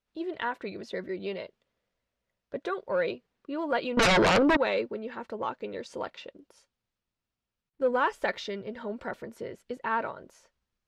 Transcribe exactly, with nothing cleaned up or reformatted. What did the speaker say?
even after you reserve your unit. But don't worry, we will let you know along the way when you have to lock in your selections. The last section in Home Preferences is Add-ons.